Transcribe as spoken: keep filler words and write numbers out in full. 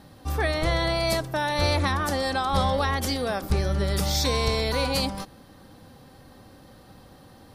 Pretty if I had it all, why do I feel this shitty?